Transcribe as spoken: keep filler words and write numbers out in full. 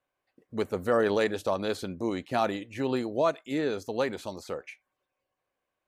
with the very latest on this in Bowie County. Julie, what is the latest on the search?